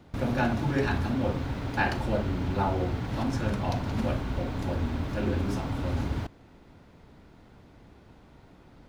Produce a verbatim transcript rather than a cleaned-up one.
กรรมการผู้บริหารทั้งหมดแปดคนเราต้องเชิญออกทั้งหมดหกคนจะเหลืออยู่สองคน